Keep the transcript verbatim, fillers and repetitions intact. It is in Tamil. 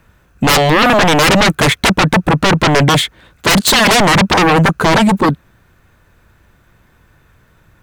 நான் மூணு மணி நேரமா கஷ்டப்பட்டு ப்ரிப்பேர் பண்ண டிஷ் தற்செயலா நடுப்புற வந்து கருகி போச்சு.